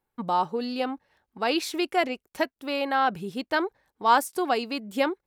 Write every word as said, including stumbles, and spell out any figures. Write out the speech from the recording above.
बाहुल्यं, वैश्विकरिक्थत्वेनाभिहितं वास्तुवैविध्यम्